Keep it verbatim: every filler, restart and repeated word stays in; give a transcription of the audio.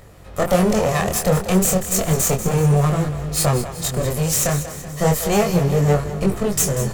Hvordan det er at stå ansigt til ansigt med en morder, som, skulle det vise sig, havde flere hemmeligheder end politiet.